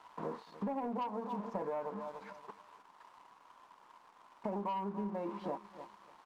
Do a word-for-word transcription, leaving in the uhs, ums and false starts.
Ve Hangover'ı çok seviyorum. Hangover bir ve iki.